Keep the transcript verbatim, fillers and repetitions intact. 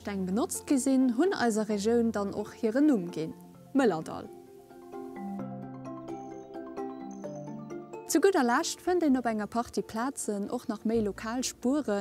Stein benutzt gesinn hunn eiser Regionun dann och hire Numm gin. Mëllerdal. Zu guter Letzt finden op enger Party Platzen och nach méi Lokalspuren